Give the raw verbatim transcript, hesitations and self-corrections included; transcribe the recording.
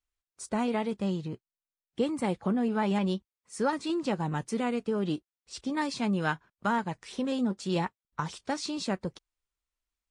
伝えられている。現在この岩屋に諏訪神社が祀られており、式内社には、バー学姫命や秋田神社と